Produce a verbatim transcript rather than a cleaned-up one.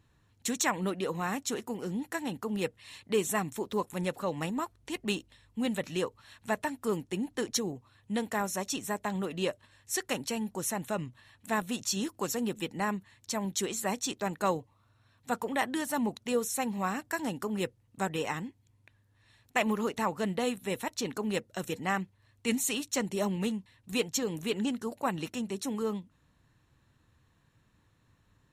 chú trọng nội địa hóa chuỗi cung ứng các ngành công nghiệp để giảm phụ thuộc vào nhập khẩu máy móc, thiết bị, nguyên vật liệu và tăng cường tính tự chủ, nâng cao giá trị gia tăng nội địa, sức cạnh tranh của sản phẩm và vị trí của doanh nghiệp Việt Nam trong chuỗi giá trị toàn cầu, và cũng đã đưa ra mục tiêu xanh hóa các ngành công nghiệp vào đề án. Tại một hội thảo gần đây về phát triển công nghiệp ở Việt Nam, tiến sĩ Trần Thị Hồng Minh, Viện trưởng Viện Nghiên cứu Quản lý Kinh tế Trung ương